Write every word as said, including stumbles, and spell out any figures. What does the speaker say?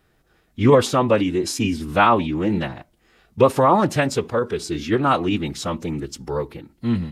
You are somebody that sees value in that. But for all intents and purposes, you're not leaving something that's broken. Mm-hmm.